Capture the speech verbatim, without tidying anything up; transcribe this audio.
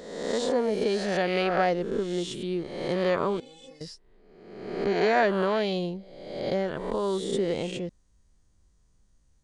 Some decisions are made by the privileged few in their own interest. They are annoying and opposed to the interest